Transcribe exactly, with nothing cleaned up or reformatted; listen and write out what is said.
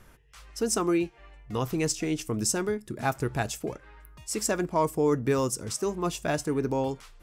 So in summary, nothing has changed from December to after patch four. six seven power forward builds are still much faster with the ball,